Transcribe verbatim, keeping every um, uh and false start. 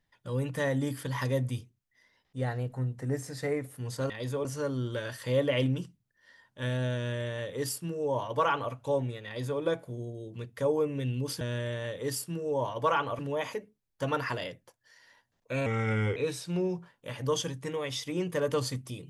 لو انت ليك في الحاجات دي. يعني كنت لسه شايف مسلسل، عايز اقول مسلسل خيال علمي. آه اسمه عبارة عن أرقام، يعني عايز أقول لك، ومتكون من موسم. آه اسمه عبارة عن أرقام واحد، تمن حلقات. آه اسمه حداشر اتنين وعشرين تلاتة وستين.